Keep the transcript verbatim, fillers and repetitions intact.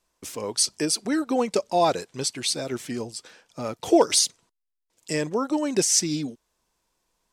folks, is we're going to audit Mister Satterfield's uh, course. And we're going to see